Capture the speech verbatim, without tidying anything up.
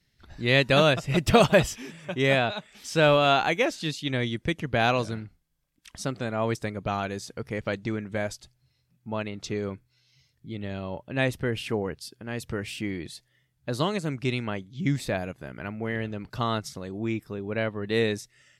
Yeah, it does. It does. Yeah. So uh, I guess just, you know, you pick your battles, yeah. and something that I always think about is, okay, if I do invest money into, you know, a nice pair of shorts, a nice pair of shoes, as long as I'm getting my use out of them and I'm wearing them constantly, weekly, whatever it is,